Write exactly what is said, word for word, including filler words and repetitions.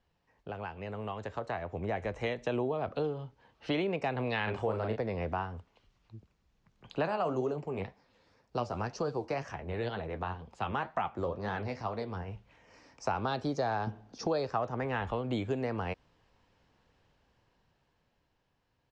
หลังๆเนี่ยน้องๆจะเข้าใจผมอยากจะเทสจะรู้ว่าแบบเออฟีลลิ่งในการทำงานโทนตอนนี้เป็นยังไงบ้างแล้วถ้าเรารู้เรื่องพวกนี้เราสามารถช่วยเขาแก้ไขในเรื่องอะไรได้บ้างสามารถปรับโหลดงานให้เขาได้ไหมสามารถที่จะช่วยเขาทำให้งานเขาดีขึ้นได้ไหม